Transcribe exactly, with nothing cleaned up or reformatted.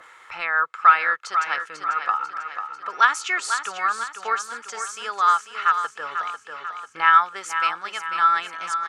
pair prior to Typhoon Marbach. But last year's storm forced them to seal off half the building. Now this family of nine is